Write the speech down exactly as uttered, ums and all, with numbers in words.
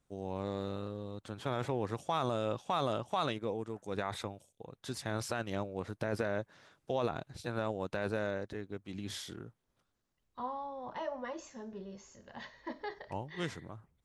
我准确来说，我是换了换了换了一个欧洲国家生活。之前三年我是待在波兰，现在我待在这个比利时。哦，哎，我蛮喜欢比利时的。哦，为什么？